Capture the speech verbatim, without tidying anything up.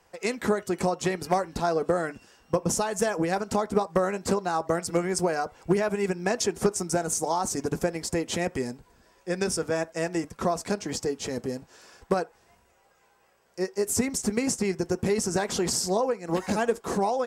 incorrectly called James Martin Tyler Byrne. But besides that, we haven't talked about Byrne until now. Byrne's moving his way up. We haven't even mentioned Futsum Zena Selassie, the defending state champion in this event and the cross-country state champion. But it, it seems to me, Steve, that the pace is actually slowing and we're kind of crawling